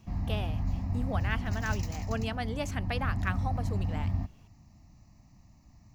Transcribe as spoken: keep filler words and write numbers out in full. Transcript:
แกอีหัวหน้าฉันมันเอาอีกแล้ววันนี้มันเรียกฉันไปด่ากลางห้องประชุมอีกแล้ว